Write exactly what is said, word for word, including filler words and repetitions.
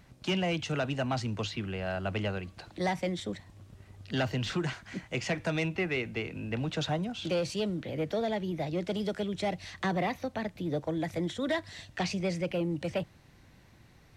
¿Quién le ha hecho la vida más imposible a la bella Dorita? La censura. ¿La censura exactamente de, de, de muchos años? De siempre, de toda la vida. Yo he tenido que luchar a brazo partido con la censura casi desde que empecé.